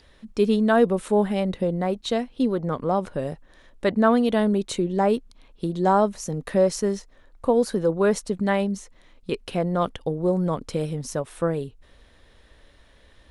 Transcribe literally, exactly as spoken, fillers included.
Did he know beforehand her nature, he would not love her, but knowing it only too late, he loves and curses, calls her the worst of names, yet cannot or will not tear himself free.